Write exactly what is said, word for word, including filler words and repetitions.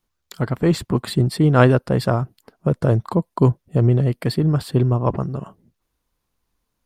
Aga Facebook sind siin aidata ei saa. Võta end kokku ja mine ikka silmast silma vabandama.